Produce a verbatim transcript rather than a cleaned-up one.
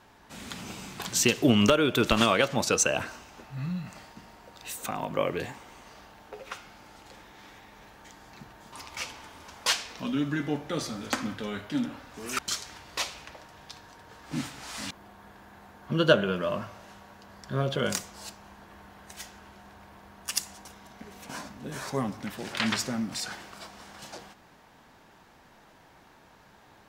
Det ser ondare ut utan ögat, måste jag säga. Mm. Fan vad bra det blir. Ja, du blir borta sen resten av veckan. Om det där blir väl bra? Ja, jag tror det. Fan, det är skönt när folk kan bestämma sig.